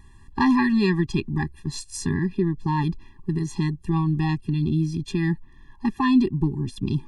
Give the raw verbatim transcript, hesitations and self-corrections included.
"I hardly ever take breakfast, sir," he replied, with his head thrown back in an easy chair. "I find it bores me."